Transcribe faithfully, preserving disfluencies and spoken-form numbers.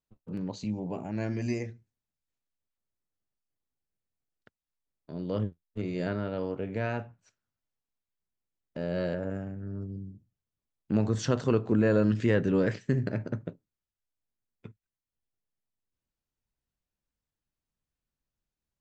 من نصيبه بقى، هنعمل ايه؟ والله انا لو رجعت آه... ما كنتش هدخل الكلية اللي انا فيها دلوقتي.